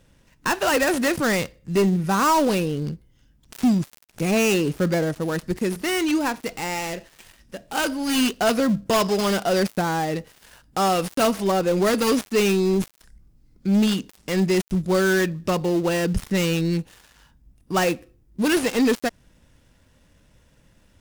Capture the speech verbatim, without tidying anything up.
I feel like that's different than vowing to stay for better or for worse, because then you have to add the ugly other bubble on the other side of self-love and where those things meet in this word bubble web thing. Like, what is the intersection?